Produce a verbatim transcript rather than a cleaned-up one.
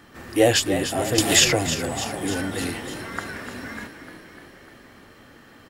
Yes, there's nothing to be stronger, you and me.